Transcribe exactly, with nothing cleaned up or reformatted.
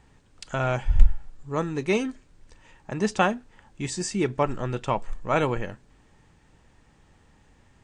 uh, run the game, and this time you should see a button on the top right over here.